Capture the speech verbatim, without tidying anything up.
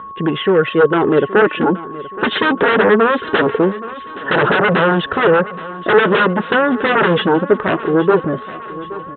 To be sure, she had not made a fortune, but she had paid all her expenses, had a hundred dollars clear, and had laid the solid foundations of a profitable business.